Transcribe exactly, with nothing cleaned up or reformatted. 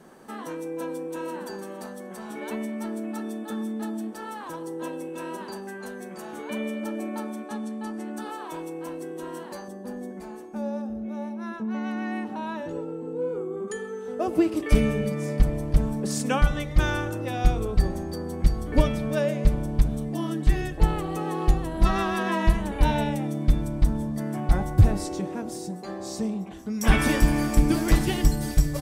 Of wicked deeds, a snarling man, yo, once way, wondered why I passed your house and seen the mountain, the region.